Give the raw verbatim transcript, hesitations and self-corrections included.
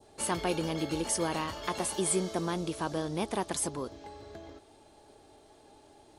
sampai dengan di bilik suara atas izin teman difabel netra tersebut.